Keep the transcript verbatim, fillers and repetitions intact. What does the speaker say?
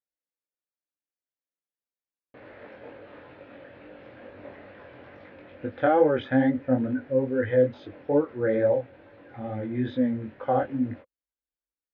The towers hang from an overhead support rail uh, using cotton